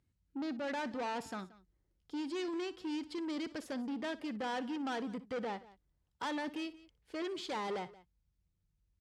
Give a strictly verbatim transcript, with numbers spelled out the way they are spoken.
में बड़ा दुआस आं की जे उ'नें खीर च मेरे पसंदीदा किरदार गी मारी दित्ते दा ऐ, हालांके फिल्म शैल ऐ।